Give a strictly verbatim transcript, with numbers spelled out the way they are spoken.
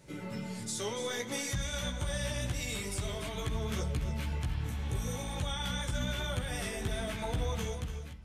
So wake me up when it's all over.